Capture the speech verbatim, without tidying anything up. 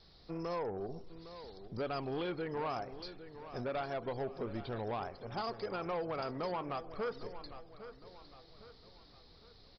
know that I'm living right and that I have the hope of eternal life? And how can I know when I know I'm not perfect?